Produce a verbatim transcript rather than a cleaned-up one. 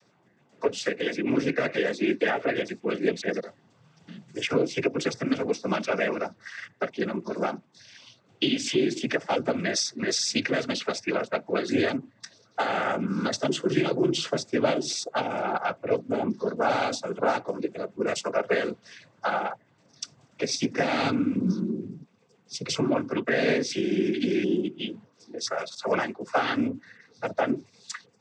Potser que hi hagi música, que hi hagi teatre, que hi hagi poesia, etcètera. I això sí que potser estem més acostumats a veure per aquí en Empordà. I sí, sí que falten més, més cicles, més festivals de poesia. Um, estan sorgint alguns festivals uh, a prop d'Empordà, a Celrà, com Literatura sobre Arrel, uh, que sí que, um, sí que són molt propers i, i, i és el segon any que ho fan. Per tant,